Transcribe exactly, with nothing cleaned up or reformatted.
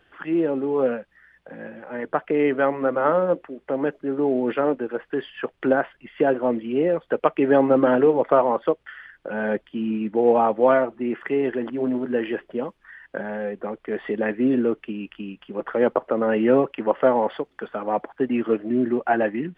offrir là, euh, euh, un parc à événements pour permettre là, aux gens de rester sur place ici à Grande-Rivière. Ce parc à événements-là va faire en sorte euh, qu'il va avoir des frais reliés au niveau de la gestion. Euh, donc, c'est la ville là, qui, qui, qui va travailler en partenariat, qui va faire en sorte que ça va apporter des revenus là, à la ville.